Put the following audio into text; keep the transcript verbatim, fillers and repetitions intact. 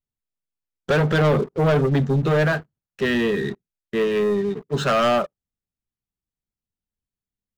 Pero, pero, bueno, mi punto era que, que usaba